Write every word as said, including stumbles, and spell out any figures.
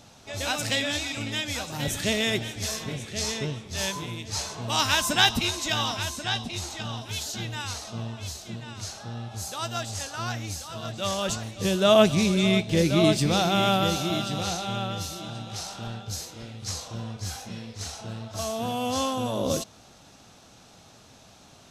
از خیمه بیرون نمیام، از خیمه نمی با حسرت اینجا، حسرت اینجا میشینم. داداش الهی، داداش الهی که هیچ وقت